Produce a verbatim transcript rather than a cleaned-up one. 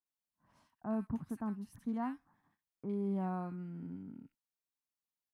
heu, pour cette industrie-là et hem